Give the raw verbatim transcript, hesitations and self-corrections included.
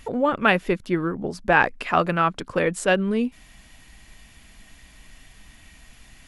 I want my fifty rubles back, Kalganov declared suddenly.